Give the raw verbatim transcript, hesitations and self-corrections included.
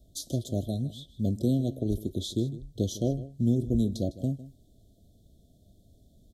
Els barrancs mantenen la qualificació de sòl no urbanitzable.